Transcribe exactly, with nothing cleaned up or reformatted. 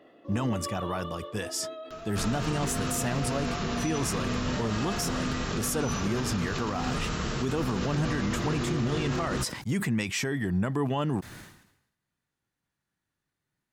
No one's got a ride like this. There's nothing else that sounds like, feels like, or looks like the set of wheels in your garage. With over one hundred twenty-two million parts, you can make sure your number one